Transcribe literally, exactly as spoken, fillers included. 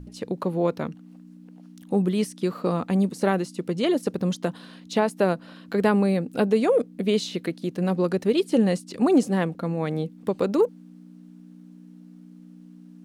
у кого-то, у близких, они с радостью поделятся, потому что часто, когда мы отдаем вещи какие-то на благотворительность, мы не знаем, кому они попадут.